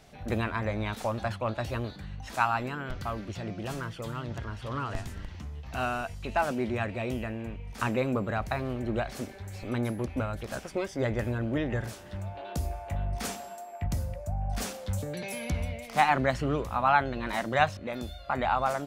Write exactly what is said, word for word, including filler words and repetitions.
dengan adanya kontes-kontes yang skalanya kalau bisa dibilang nasional internasional ya, uh, kita lebih dihargain. Dan ada yang beberapa yang juga menyebut bahwa kita tuh sebenarnya sejajar dengan builder. Saya airbrush dulu awalan dengan airbrush, dan pada awalan